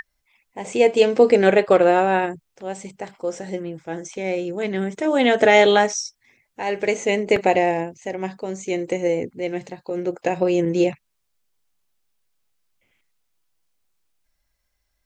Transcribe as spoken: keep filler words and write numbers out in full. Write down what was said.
Hacía tiempo que no recordaba todas estas cosas de mi infancia y bueno, está bueno traerlas al presente para ser más conscientes de, de nuestras conductas hoy en día.